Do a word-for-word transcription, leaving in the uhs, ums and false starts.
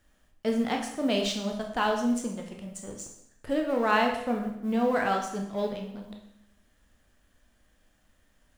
is an exclamation with a thousand significances. Could have arrived from nowhere else than Old England.